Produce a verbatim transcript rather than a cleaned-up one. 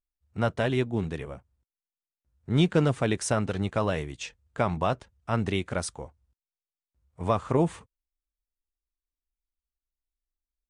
Наталья Гундарева. Никонов Александр Николаевич, комбат, Андрей Краско. Вахров